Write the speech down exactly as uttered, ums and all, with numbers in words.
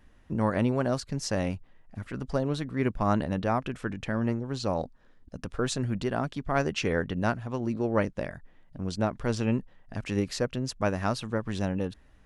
nor anyone else can say, after the plan was agreed upon and adopted for determining the result, that the person who did occupy the chair did not have a legal right there, and was not president after the acceptance by the House of Representatives